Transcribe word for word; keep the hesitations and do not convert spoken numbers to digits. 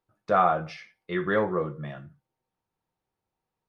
Dodge, a railroad man.